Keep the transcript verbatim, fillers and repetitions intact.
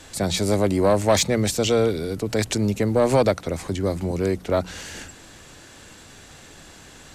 Ściana się zawaliła. Właśnie myślę, że tutaj czynnikiem była woda, która wchodziła w mury, która